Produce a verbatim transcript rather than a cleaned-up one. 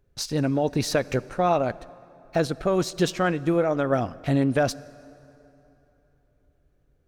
in a multi-sector product, as opposed to just trying to do it on their own and invest